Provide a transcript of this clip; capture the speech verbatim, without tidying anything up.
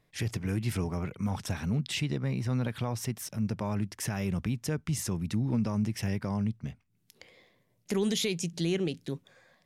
Das ist vielleicht eine blöde Frage, aber macht es auch einen Unterschied, wenn in so einer Klasse sitzt und ein paar Leute sagen noch ein bisschen etwas, so wie du, und andere sagen gar nichts mehr? Der Unterschied sind die Lehrmittel.